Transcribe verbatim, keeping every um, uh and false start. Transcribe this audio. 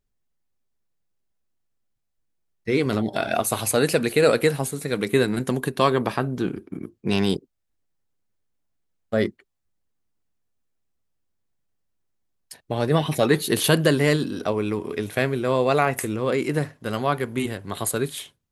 ايه، ما انا اصل حصلت لي قبل كده، واكيد حصلت لك قبل كده، ان انت ممكن تعجب بحد يعني. طيب، ما هو دي ما حصلتش الشده اللي هي ال- او اللي الفهم اللي هو ولعت، اللي هو ايه ايه ده ده انا معجب بيها، ما حصلتش.